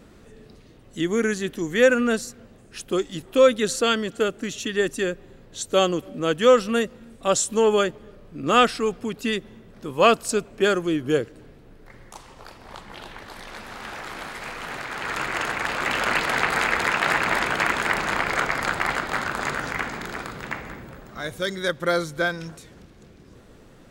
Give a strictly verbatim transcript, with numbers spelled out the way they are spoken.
и выразить уверенность, что итоги саммита тысячелетия станут надежной основой нашего пути в двадцать первый век. I thank the President